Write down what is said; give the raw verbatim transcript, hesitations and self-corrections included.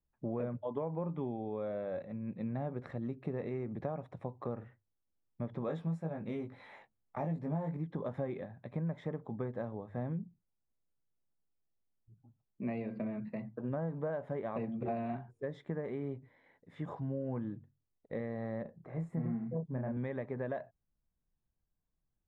وموضوع برضو آه، إن إنها بتخليك كده إيه، بتعرف تفكر. ما بتبقاش مثلا إيه، عارف دماغك دي بتبقى فايقة أكنك شارب كوباية قهوة، فاهم؟ ايوه تمام فاهم. دماغك بقى فايقة على طيب طول. آه، متبقاش كده إيه، في خمول. أه تحس إن أنت مم. منملة كده، لأ.